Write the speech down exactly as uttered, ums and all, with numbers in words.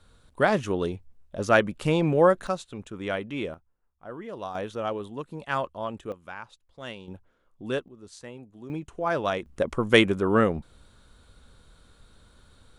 Gradually, as I became more accustomed to the idea, I realized that I was looking out onto a vast plain, lit with the same gloomy twilight that pervaded the room.